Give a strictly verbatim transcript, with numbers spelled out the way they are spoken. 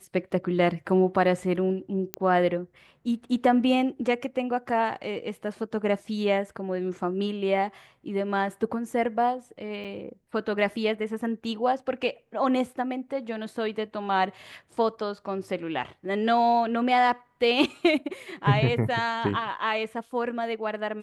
espectacular, como para hacer un, un cuadro. Y, y también, ya que tengo acá eh, estas fotografías como de mi familia y demás, ¿tú conservas eh, fotografías de esas antiguas? Porque honestamente yo no soy de tomar fotos con celular. No, no me adapté a esa, Sí. a, a esa forma de guardar